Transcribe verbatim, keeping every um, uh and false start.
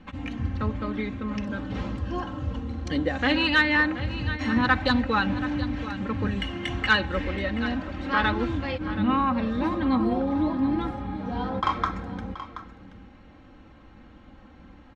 Tahu-tahu dia itu mengharap. Hindi. Kaya nga yan, mengharap yang kuan, brokoli. Ay, brokoli yan yan. Asparagus. Ah, hala, nangahulo na.